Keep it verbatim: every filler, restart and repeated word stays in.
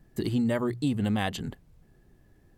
that he never even imagined.